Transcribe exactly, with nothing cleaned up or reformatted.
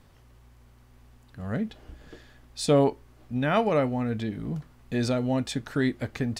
All right. So now what I want to do is I want to create a container